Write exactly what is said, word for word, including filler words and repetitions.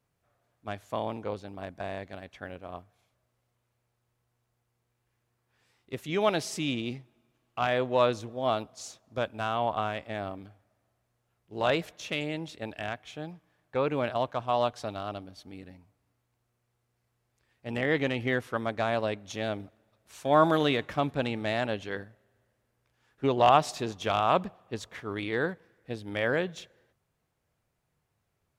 My phone goes in my bag and I turn it off. If you want to see, I was once, but now I am, life change in action, go to an Alcoholics Anonymous meeting. And there you're going to hear from a guy like Jim, formerly a company manager, who lost his job, his career, his marriage,